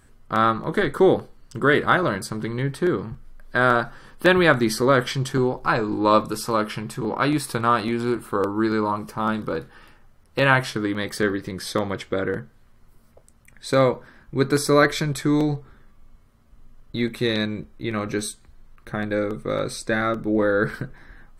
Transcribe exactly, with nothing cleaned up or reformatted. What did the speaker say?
Um, okay, cool. Great. I learned something new too. Uh, then we have the selection tool. I love the selection tool. I used to not use it for a really long time, but it actually makes everything so much better. So with the selection tool, you can, you know, just kind of uh, stab where